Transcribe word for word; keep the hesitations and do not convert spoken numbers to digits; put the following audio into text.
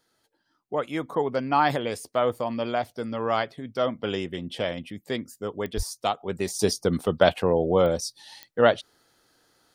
what you call the nihilists, both on the left and the right, who don't believe in change, who thinks that we're just stuck with this system for better or worse. You're actually